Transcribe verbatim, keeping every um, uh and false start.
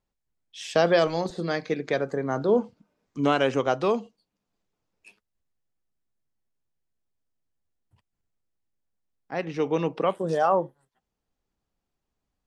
Xabi Alonso não é aquele que era treinador? Não era jogador? Ah, ele jogou no próprio Real?